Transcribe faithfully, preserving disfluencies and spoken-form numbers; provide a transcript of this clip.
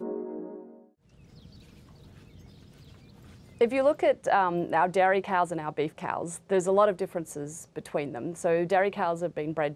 If you look at um, our dairy cows and our beef cows, there's a lot of differences between them. So dairy cows have been bred